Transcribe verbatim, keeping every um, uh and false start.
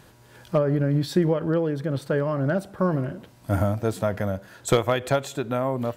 uh, you know, you see what really is going to stay on, and that's permanent. Uh-huh. That's not going to, so if I touched it now, nothing